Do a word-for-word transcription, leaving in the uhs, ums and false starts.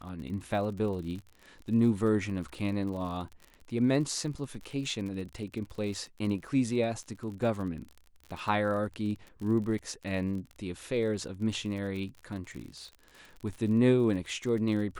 on infallibility, the new version of canon law, the immense simplification that had taken place in ecclesiastical government, the hierarchy, rubrics, and the affairs of missionary countries, with the new and extraordinary